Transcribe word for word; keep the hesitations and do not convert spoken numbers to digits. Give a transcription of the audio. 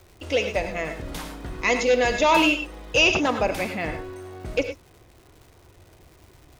Clinton हैं। Angelina Jolie eight number पे हैं।